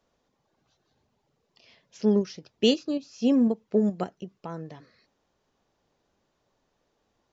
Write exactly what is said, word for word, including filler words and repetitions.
слушать песню симба пумба и панда